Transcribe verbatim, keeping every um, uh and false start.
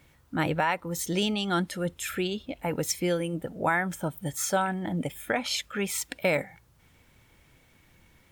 My bag was leaning onto a tree. I was feeling the warmth of the sun and the fresh, crisp air.